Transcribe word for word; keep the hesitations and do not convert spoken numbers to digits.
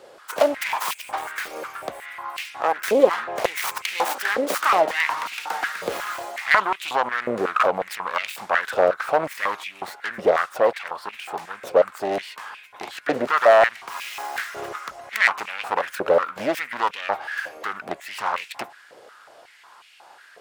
Und wir Hallo zusammen, willkommen zum ersten Beitrag von Celsius im Jahr zweitausendfünfundzwanzig. Ich bin wieder da. Ja, genau, vielleicht sogar wir sind wieder da, denn mit Sicherheit gibt